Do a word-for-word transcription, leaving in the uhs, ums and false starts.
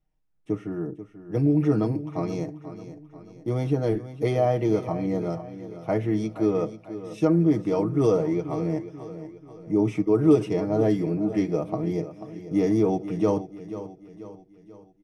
就是人工智能行业，因为现在 A I 这个行业呢，还是一个相对比较热的一个行业，有许多热钱还在涌入这个行业，也有比较